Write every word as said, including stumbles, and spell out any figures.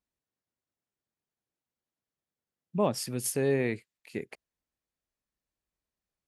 Bom, se você que